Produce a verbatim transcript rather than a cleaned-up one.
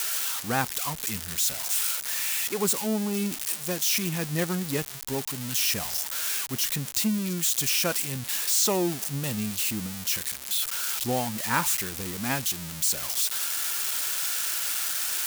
wrapped up in herself. It was only that she had never yet broken the shell, which continues to shut in so many human chickens, long after they imagine themselves